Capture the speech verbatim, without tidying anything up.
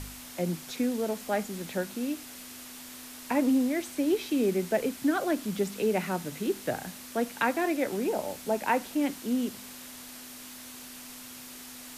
and two little slices of turkey, I mean, you're satiated, but it's not like you just ate a half a pizza. Like, I got to get real. Like, I can't eat